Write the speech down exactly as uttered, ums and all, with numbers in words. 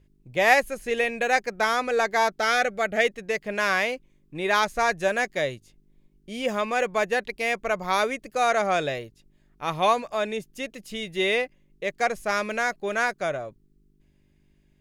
Gas सिलेंडरक दाम लगातार बढ़ैत देखनाइ निराशाजनक अछि। ई हमर बजटकेँ प्रभावित कऽ रहल अछि, आ हम अनिश्चित छी जे एकर सामना कोना करब।